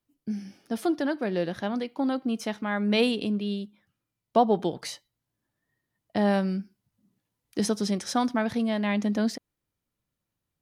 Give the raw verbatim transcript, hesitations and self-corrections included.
Dat vond ik dan ook weer lullig, hè? Want ik kon ook niet, zeg maar, mee in die babbelbox. Um, dus dat was interessant, maar we gingen naar een tentoonstelling.